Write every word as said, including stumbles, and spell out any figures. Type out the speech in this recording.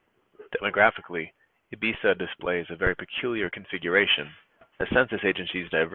Demographically, Ibiza displays a very peculiar configuration, as census agencies diverge